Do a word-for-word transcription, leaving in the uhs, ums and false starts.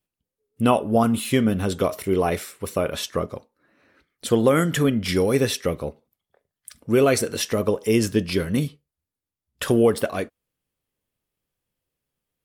Not one human has got through life without a struggle. So learn to enjoy the struggle. Realize that the struggle is the journey towards the outcome.